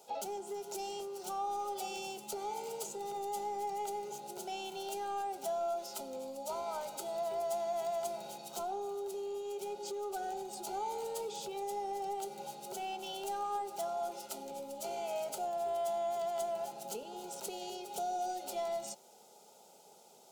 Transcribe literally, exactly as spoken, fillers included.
Visiting holy places, many are those who wander. Holy rituals worship, many are those who labor. These people just